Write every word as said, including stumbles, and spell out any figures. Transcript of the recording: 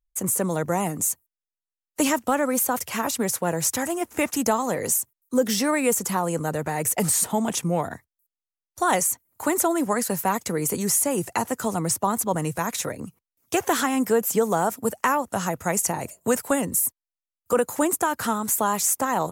and similar brands. They have buttery soft cashmere sweaters starting at fifty dollars, luxurious Italian leather bags, and so much more. Plus, Quince only works with factories that use safe, ethical, and responsible manufacturing. Get the high-end goods you'll love without the high price tag with Quince. Go to quince.com slash style